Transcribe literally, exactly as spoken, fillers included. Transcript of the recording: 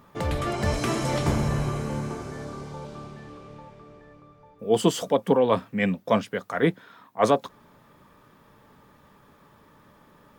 Осы сұхбат туралы мен Қуанышбек Қари, Азаттық